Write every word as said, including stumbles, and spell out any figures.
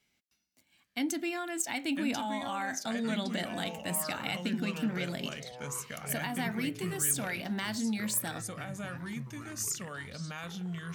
And to be honest, I think and we all honest, are a little bit like this guy. I think we can relate. Like this guy. So as I read through this story, imagine yourself. So as I read through this story, imagine yourself.